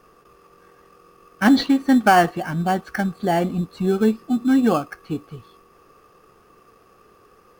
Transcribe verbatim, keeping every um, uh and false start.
Anschließend war er für Anwaltskanzleien in Zürich und New York tätig.